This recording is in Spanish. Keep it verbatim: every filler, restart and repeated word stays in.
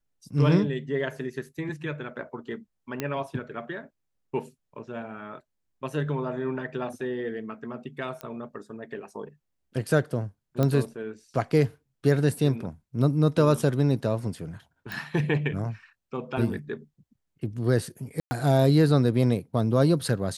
Si tú uh-huh. a alguien le llegas y le dices, tienes que ir a terapia porque mañana vas a ir a terapia, uf, o sea, va a ser como darle una clase de matemáticas a una persona que las odia. Exacto. Entonces, Entonces ¿para qué? Pierdes tiempo. No, no te va a servir ni te va a funcionar, ¿no? Totalmente. Y, y pues ahí es donde viene, cuando hay observación